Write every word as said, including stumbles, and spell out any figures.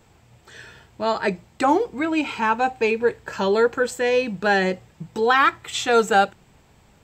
Well, I don't really have a favorite color per se, but black shows up